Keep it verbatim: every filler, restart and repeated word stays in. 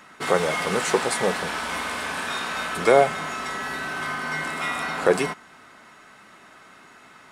Понятно. Ну что, посмотрим. Да. Ходить.